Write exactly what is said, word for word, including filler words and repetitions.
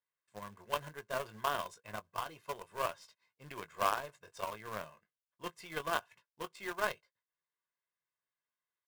formed one hundred thousand miles and a body full of rust into a drive that's all your own. Look to your left. Look to your right.